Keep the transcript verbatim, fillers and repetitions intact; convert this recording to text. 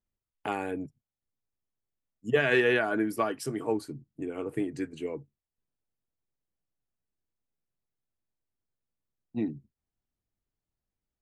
And yeah, yeah, yeah. And it was like something wholesome, you know, and I think it did the job. Hmm.